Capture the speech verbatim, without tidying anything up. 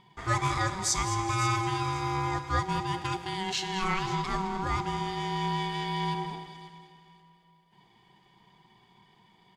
وأرسلنا من قبلك في شيع الأولين